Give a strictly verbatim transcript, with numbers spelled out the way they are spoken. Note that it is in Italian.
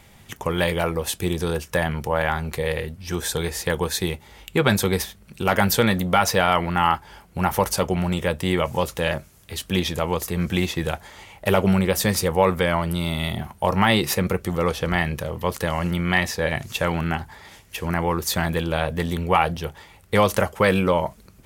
il collega allo spirito del tempo, è anche giusto che sia così. Io penso che la canzone di base ha una, una forza comunicativa, a volte esplicita, a volte implicita, e la comunicazione si evolve ogni ormai sempre più velocemente, a volte ogni mese c'è, un, c'è un'evoluzione del, del linguaggio, e oltre a quello